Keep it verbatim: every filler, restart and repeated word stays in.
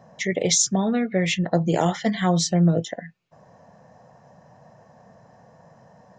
featured a smaller version of the Offenhauser motor.